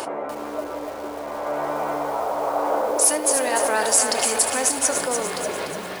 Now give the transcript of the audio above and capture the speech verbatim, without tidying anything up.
Sensory apparatus indicates presence of gold.